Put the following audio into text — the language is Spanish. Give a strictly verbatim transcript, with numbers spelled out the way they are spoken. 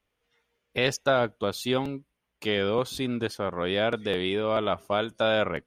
Esta actuación quedó sin desarrollar debido a la falta de recursos.